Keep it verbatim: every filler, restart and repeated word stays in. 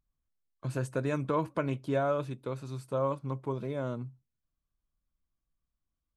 O sea, estarían todos paniqueados y todos asustados, no podrían.